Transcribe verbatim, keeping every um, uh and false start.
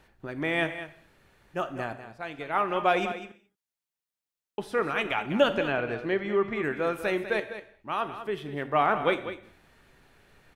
I'm like, man, nothing out of this. I ain't get. I don't know about even. Oh, sermon, I ain't got nothing out of this. Maybe you or Peter does the same thing. Bro, I'm just fishing here, bro. I'm waiting.